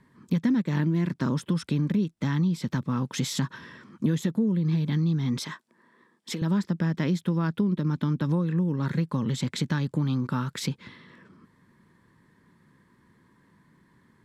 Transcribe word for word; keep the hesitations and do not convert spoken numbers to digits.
Ja tämäkään vertaus tuskin riittää niissä tapauksissa, joissa kuulin heidän nimensä, sillä vastapäätä istuvaa tuntematonta voi luulla rikolliseksi tai kuninkaaksi.